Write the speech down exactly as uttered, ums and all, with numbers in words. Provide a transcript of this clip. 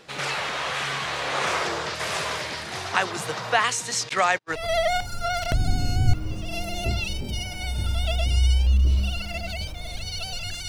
I was the fastest driver.